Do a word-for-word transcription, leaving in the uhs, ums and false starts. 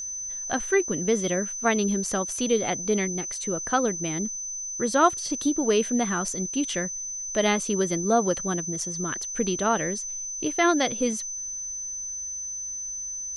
A frequent visitor, finding himself seated at dinner next to a colored man, resolved to keep away from the house in future, but as he was in love with one of Missus Mott's pretty daughters, he found that his